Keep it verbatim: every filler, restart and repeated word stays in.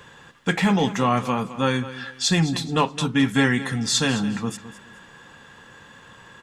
The camel driver, though, seemed not to be very concerned with